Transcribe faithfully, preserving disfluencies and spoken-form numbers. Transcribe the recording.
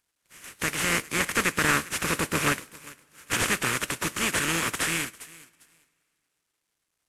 Takže jak to vypadá z tohoto pohledu? Přesně tak, tu kupní cenu akcí